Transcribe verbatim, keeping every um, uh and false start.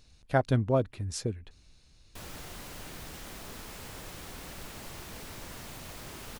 Captain Blood considered.